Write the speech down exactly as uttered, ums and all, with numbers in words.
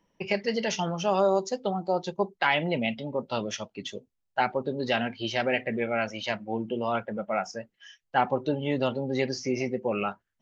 এক্ষেত্রে যেটা সমস্যা হয় হচ্ছে তোমাকে হচ্ছে খুব টাইমলি মেনটেন করতে হবে সবকিছু। তারপর তুমি তো জানো হিসাবের একটা ব্যাপার আছে, হিসাব ভুল টুল হওয়ার একটা ব্যাপার আছে। তারপর তুমি যদি ধরো তুমি তো যেহেতু সিএসসি তে পড়লা,